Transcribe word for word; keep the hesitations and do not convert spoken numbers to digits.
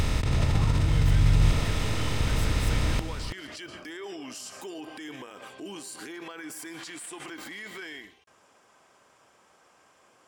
De Deus, com o tema Os Remanescentes Sobrevivem.